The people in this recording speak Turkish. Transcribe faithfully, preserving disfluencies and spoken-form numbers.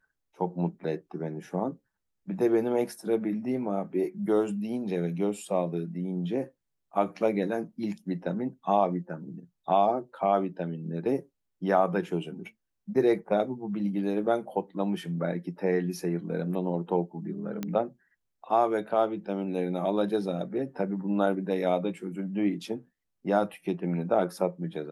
çok mutlu etti beni şu an. Bir de benim ekstra bildiğim abi, göz deyince ve göz sağlığı deyince akla gelen ilk vitamin A vitamini. A, K vitaminleri yağda çözünür. Direkt abi bu bilgileri ben kodlamışım belki T lise yıllarımdan, ortaokul yıllarımdan. A ve K vitaminlerini alacağız abi. Tabii bunlar bir de yağda çözüldüğü için yağ tüketimini de aksatmayacağız